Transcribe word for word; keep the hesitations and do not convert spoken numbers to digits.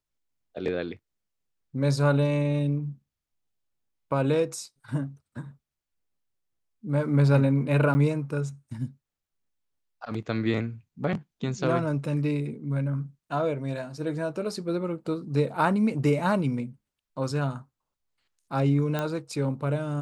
Dale, dale. Me salen palets, me, me Mm, salen herramientas. A mí también. Bueno, quién No, no sabe. entendí. Bueno, a ver, mira, selecciona todos los tipos de productos de anime, de anime. O sea, hay una sección para